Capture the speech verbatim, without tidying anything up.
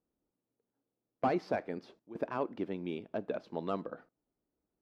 by seconds without giving me a decimal number.